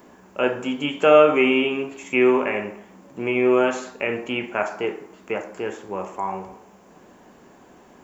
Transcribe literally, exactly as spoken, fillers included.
a digital weighing scale and numerous empty plastic were found